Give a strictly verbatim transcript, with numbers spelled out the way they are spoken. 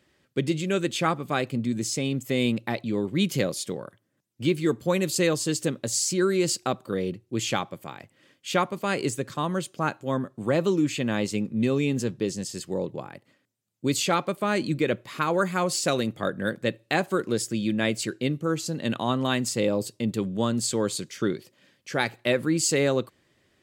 But did you know that Shopify can do the same thing at your retail store? Give your point-of-sale system a serious upgrade with Shopify. Shopify is the commerce platform revolutionizing millions of businesses worldwide. With Shopify, you get a powerhouse selling partner that effortlessly unites your in-person and online sales into one source of truth. Track every sale